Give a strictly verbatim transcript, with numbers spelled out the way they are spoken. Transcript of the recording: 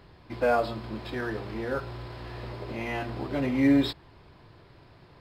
thousandth material here, and we're going to use